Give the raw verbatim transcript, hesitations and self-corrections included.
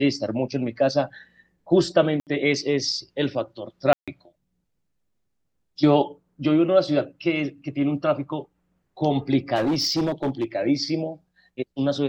estar mucho en mi casa, justamente es, es el factor tráfico. Yo, yo vivo en una ciudad que, que tiene un tráfico complicadísimo, complicadísimo. Es una,